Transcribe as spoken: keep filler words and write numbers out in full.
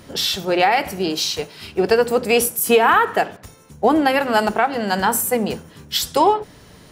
швыряет вещи. И вот этот вот весь театр, он, наверное, направлен на нас самих. Что